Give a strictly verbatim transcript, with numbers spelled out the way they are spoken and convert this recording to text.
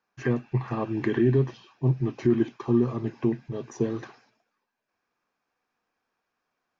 Gefährten haben geredet und natürlich tolle Anekdoten erzählt.